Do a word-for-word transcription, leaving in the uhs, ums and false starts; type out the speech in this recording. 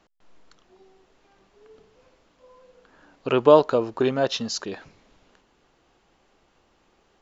рыбалка в гремячинске